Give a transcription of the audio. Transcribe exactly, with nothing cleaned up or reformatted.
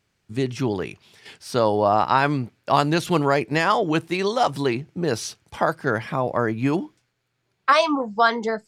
individually. So uh, I'm on this one right now with the lovely Miss Parker. How are you? I am wonderful.